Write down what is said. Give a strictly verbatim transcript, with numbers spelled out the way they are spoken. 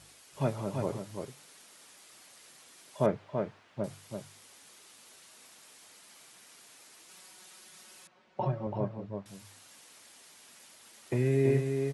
はいはいはいはいはい。はいはいはいはい。はいはいはいはいはいはい。ええ。